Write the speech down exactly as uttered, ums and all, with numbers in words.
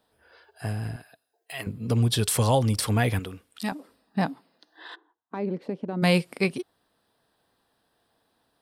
Uh, en dan moeten ze het vooral niet voor mij gaan doen. Ja, ja. Eigenlijk zeg je daarmee, kijk,